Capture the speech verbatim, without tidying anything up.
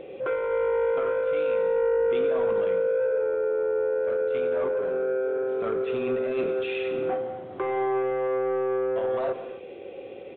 thirteen, B only. thirteen open. thirteen H.